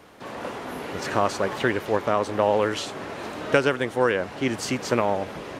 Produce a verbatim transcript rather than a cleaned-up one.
It's cost like three to four thousand dollars. Does everything for you, heated seats and all.